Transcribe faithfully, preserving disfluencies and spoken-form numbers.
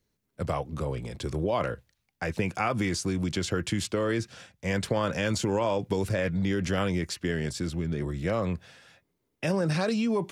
about going into the water. I think, obviously, we just heard two stories. Antoine and Soral both had near-drowning experiences when they were young. Ellen, how do you